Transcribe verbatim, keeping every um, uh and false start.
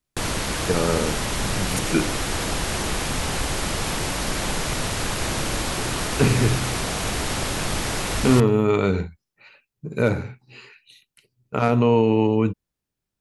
いやー、実うん、うん、あのー